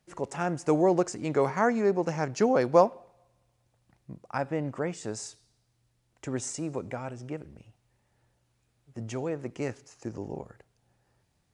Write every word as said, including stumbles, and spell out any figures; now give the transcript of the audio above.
difficult times, the world looks at you and go, how are you able to have joy? Well, I've been gracious to receive what God has given me. The joy of the gift through the Lord.